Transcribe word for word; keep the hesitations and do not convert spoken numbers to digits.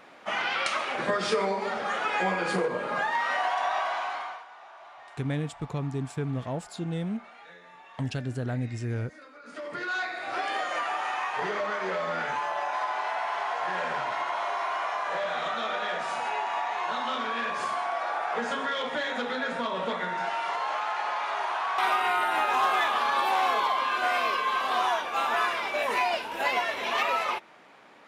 First show on the tour. Gemanagt bekommen, den Film noch aufzunehmen. Und ich hatte sehr lange diese